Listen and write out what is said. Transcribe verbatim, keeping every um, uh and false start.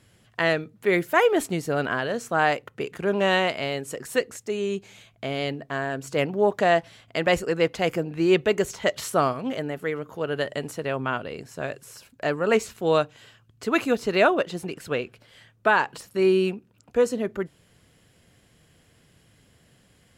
Um, very famous New Zealand artists like Beck Runga and six sixty and um, Stan Walker, and basically they've taken their biggest hit song and they've re-recorded it in Te Reo Māori. So it's a release for Te Wiki o Te Reo, which is next week. But the person who produced